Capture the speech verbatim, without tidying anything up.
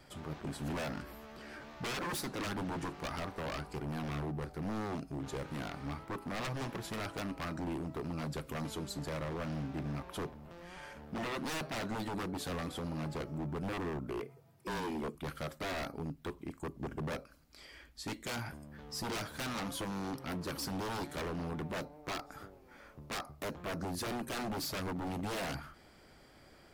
empat puluh sembilan. Baru setelah dibujuk Pak Harto akhirnya mau bertemu, ujarnya. Mahfud malah mempersilahkan Fadli untuk mengajak langsung sejarawan dimaksud. Menurutnya Fadli juga bisa langsung mengajak Gubernur D I Yogyakarta untuk ikut berdebat. Sikah silahkan langsung ajak sendiri kalau mau debat, Pak. Pak Ed Fadlizon kan bisa hubungi dia.